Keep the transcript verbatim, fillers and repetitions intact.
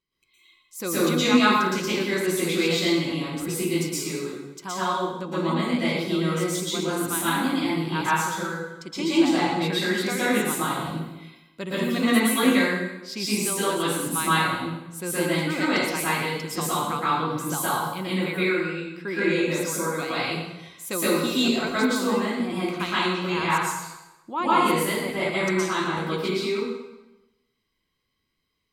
So, so Jimmy offered to take care of the situation and proceeded to tell the woman that he noticed she wasn't smiling, and he asked her to change that and make sure she started smiling. But a few minutes later, she still wasn't smiling. So then Truett decided to solve the problem himself in a very creative sort of way. So he approached the woman and kindly asked, "Why is it that every time I look at you,